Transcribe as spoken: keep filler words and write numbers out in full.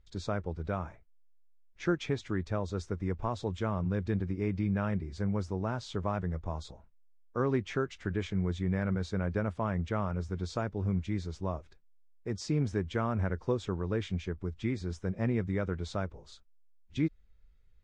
disciple to die. Church history tells us that the Apostle John lived into the A D nineties and was the last surviving apostle. Early church tradition was unanimous in identifying John as the disciple whom Jesus loved. It seems that John had a closer relationship with Jesus than any of the other disciples. Jesus